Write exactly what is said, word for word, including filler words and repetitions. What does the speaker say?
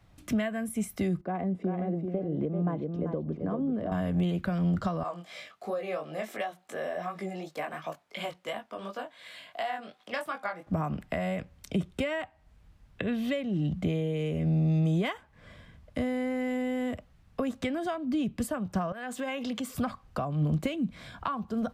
Med den siste uka en fyr med et veldig merkelig dobbeltnavn. Vi kan kalle han Kåre-Jonny, fordi at han kunne like gjerne hett det, på en måte. Jeg snakket litt med han. Ikke veldig mye. Og ikke noen sånn dype samtaler. Altså, vi har egentlig ikke snakket om noen ting. Annet enn